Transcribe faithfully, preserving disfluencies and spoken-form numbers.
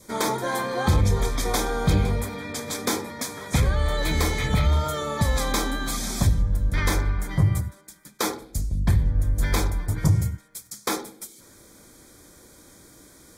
All that love will come. Turn it on.